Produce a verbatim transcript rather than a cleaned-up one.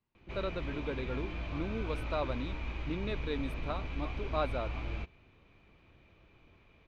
ನಂತರದ ಬಿಡುಗಡೆಗಳು ನುವ್ವು ವಸ್ತಾವನಿ, ನಿನ್ನೆ ಪ್ರೇಮಿಸ್ಥ ಮತ್ತು ಆಜಾದ್.